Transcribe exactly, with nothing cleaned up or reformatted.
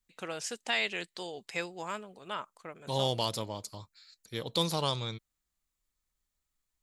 그런 스타일을 또 배우고 하는구나. 어, 그러면서. 맞아, 맞아. 되게 어떤 사람은